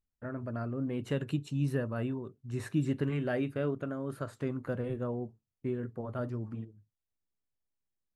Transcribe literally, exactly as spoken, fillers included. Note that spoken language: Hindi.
कारण बना लो, नेचर की चीज है भाई वो, जिसकी जितनी लाइफ है उतना वो सस्टेन करेगा, वो पेड़ पौधा जो भी है।